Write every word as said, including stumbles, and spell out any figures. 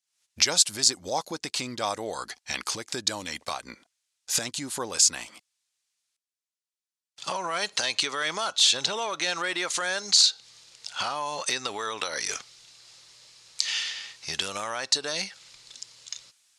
Just visit walk with the king dot org and click the donate button. Thank you for listening. All right, thank you very much. And hello again, radio friends. How in the world are you? You doing all right today?